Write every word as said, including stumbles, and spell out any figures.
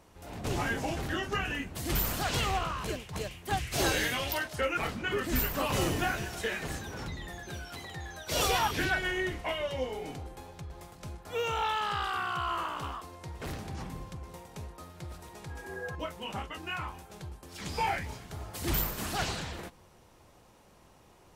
I hope you're ready! Ain't over till it. I've never seen a combo that intense! K O! What will happen now? Fight!